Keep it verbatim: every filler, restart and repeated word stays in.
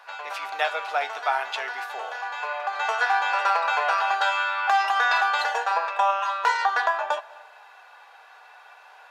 if you've never played the banjo before.